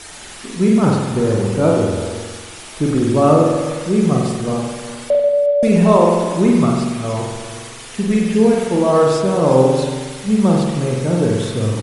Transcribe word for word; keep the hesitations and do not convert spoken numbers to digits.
We must bear with others. To be loved, we must love. To be helped, we must help. To be joyful ourselves, we must make others so.